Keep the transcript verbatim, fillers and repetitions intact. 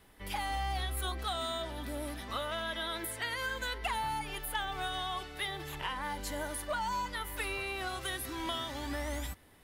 castle golden, but until the gates are open, I just wanna feel this moment.